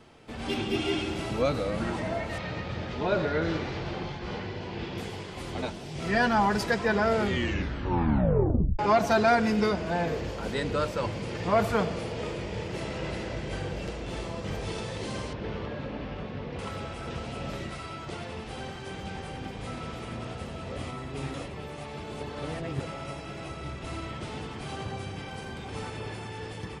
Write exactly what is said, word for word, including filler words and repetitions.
ಏನ ಹೊಡಿಸ್ಕತ್ತಿಯಲ್ಲ ತೋರ್ಸಲ್ಲ ನಿಂದು ಅದೇನ್ ತೋರ್ಸು ತೋರ್ಸು